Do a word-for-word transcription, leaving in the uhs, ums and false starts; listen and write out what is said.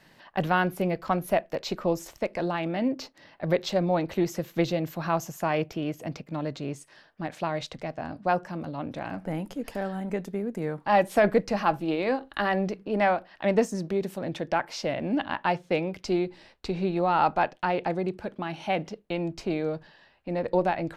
advancing a concept that she calls thick alignment, a richer, more inclusive vision for how societies and technologies might flourish together. Welcome, Alondra. Thank you, Caroline. Good to be with you. Uh, it's so good to have you. And, you know, I mean, this is a beautiful introduction, I, I think, to, to who you are, but I, I really put my head into, you know, all that